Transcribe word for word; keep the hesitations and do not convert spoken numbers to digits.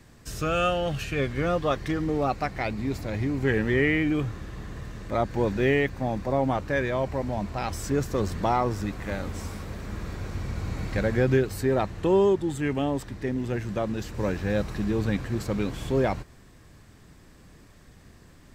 Chegando aqui no Atacadista Rio Vermelho para poder comprar o material para montar as cestas básicas. Quero agradecer a todos os irmãos que têm nos ajudado nesse projeto. Que Deus em Cristo abençoe a